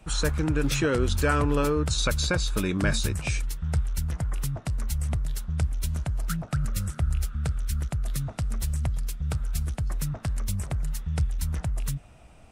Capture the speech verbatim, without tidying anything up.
Second and shows downloads successfully message.